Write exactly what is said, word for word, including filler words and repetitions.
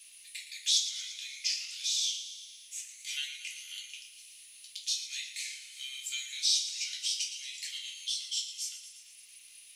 expanding Travis from Poundland to make uh, various projects, toy cars, that sort of thing.